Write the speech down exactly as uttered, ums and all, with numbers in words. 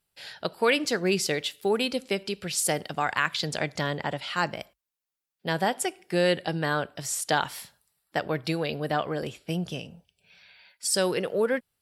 According to research, forty to fifty percent of our actions are done out of habit. Now that's a good amount of stuff that we're doing without really thinking. So in order